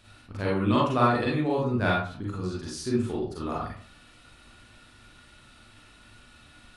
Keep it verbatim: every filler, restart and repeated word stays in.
But I will not lie any more than that, because it is sinful to lie.